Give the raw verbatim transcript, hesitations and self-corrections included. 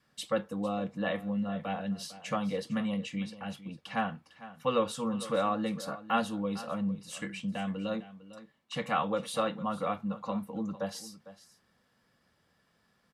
spread the word, let everyone know about it, and just try and get as many entries as we can. Follow us all on Twitter. Our links are, as always, are in the description down below. Check out our website, my great iphone dot com, for all the best